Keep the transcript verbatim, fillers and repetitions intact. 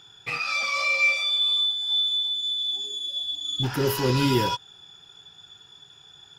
microfonia